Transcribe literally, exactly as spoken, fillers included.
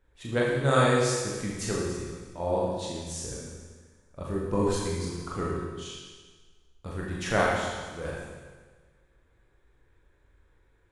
She recognized the futility of all that she had said, of her boastings of courage, of her detraction of Beth.